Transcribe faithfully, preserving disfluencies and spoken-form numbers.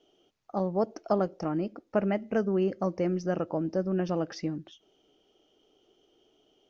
El vot electrònic permet reduir el temps de recompte d'unes eleccions.